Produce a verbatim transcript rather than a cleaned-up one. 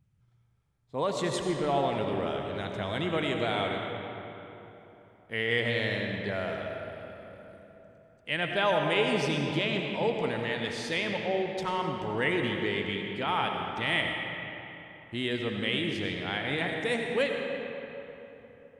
So let's just sweep it all under the rug and not tell anybody about it. And, uh, N F L amazing game opener, man. The same old Tom Brady, baby. God dang. He is amazing. I, I think, wait.